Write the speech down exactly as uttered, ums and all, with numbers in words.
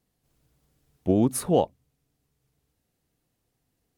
不错。